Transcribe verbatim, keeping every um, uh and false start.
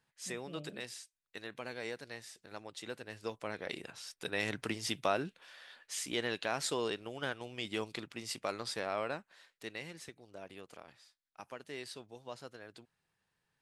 Segundo, Ok. tenés en el paracaídas tenés, en la mochila tenés dos paracaídas. Tenés el principal, si en el caso de en una en un millón que el principal no se abra, tenés el secundario otra vez. Aparte de eso, vos vas a tener tu